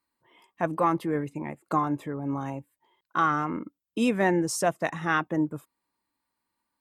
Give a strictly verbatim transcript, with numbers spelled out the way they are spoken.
have gone through everything I've gone through in life. Um, even the stuff that happened before